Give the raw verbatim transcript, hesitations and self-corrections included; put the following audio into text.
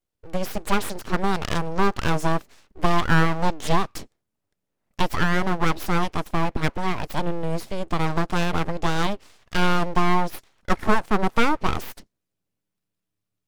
these suggestions come in and look as if they are legit. It's on a website that's very popular. It's in a newsfeed that I look at every day, and there's a quote from a therapist.